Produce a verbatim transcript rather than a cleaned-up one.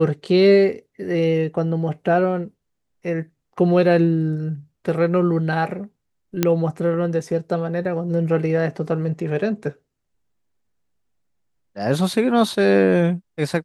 por qué eh, cuando mostraron el, cómo era el terreno lunar, lo mostraron de cierta manera cuando en realidad es totalmente diferente. Ya, eso sí que no sé